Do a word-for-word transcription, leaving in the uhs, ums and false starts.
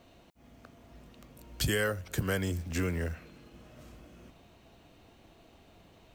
Pierre Kameni Junior